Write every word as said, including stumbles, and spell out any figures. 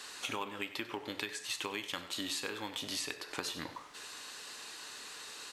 qu'il aurait mérité pour le contexte historique un petit seize ou un petit dix-sept, facilement.